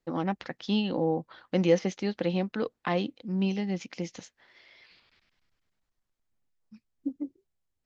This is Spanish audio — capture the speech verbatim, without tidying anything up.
semana por aquí o, o en días festivos, por ejemplo, hay miles de ciclistas.